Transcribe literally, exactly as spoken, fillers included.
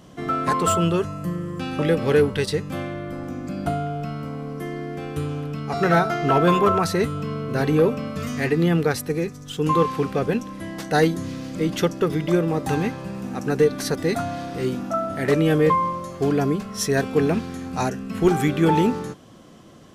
এত সুন্দর ফুলে ভরে উঠেছে। আপনারা নভেম্বর মাসে দাঁড়িয়েও অ্যাডেনিয়াম গাছ থেকে সুন্দর ফুল পাবেন। তাই এই ছোট্ট ভিডিওর মাধ্যমে আপনাদের সাথে এই অ্যাডেনিয়ামের ফুল আমি শেয়ার করলাম। আর ফুল ভিডিও লিঙ্ক